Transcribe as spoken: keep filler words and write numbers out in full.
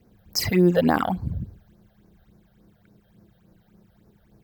to the now.